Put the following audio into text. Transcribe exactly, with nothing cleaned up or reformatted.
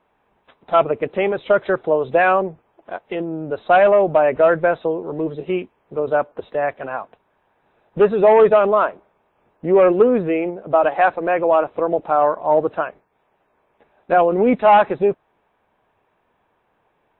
top of the containment structure flows down in the silo by a guard vessel, removes the heat, goes up the stack and out. This is always online. You are losing about a half a megawatt of thermal power all the time. Now, when we talk as nuclear